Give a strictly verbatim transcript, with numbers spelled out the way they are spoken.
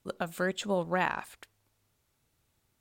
a virtual raft